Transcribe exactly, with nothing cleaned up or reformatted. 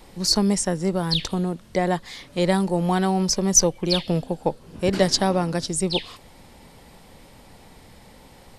busomesa ziba ntono ddala era ng'omwana w'omusomesa okulya ku nkoko edda kyabanga kizibu.